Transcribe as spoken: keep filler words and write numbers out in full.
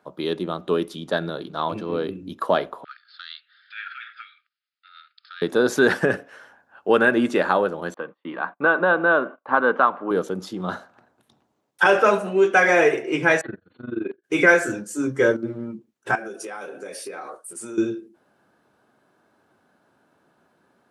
别的地方堆积在那里，然后就会一块一块，所以对，所以这是我能理解她为什么会生气啦。那那那她的丈夫有生气吗？她丈夫大概一开始是一开始是跟她的家人在笑，只是